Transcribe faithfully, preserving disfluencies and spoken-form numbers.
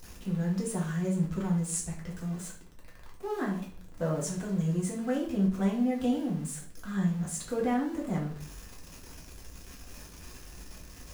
He rubbed his eyes and put on his spectacles. Why, those are the ladies in waiting playing their games. I must go down to them.